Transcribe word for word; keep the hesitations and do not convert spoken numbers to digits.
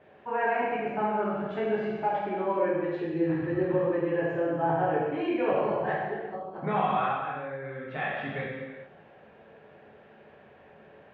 Poveretti che stavano facendosi i fatti loro invece di li devono venire a salvare. Figo, bello. No, ma eh, cioè, ci penso.